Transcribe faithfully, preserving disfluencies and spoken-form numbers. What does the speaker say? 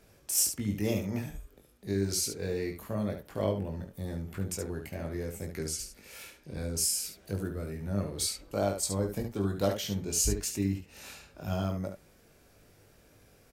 speeding is a chronic problem in Prince Edward County, I think, as, as everybody knows. That, so I think the reduction to sixty, um,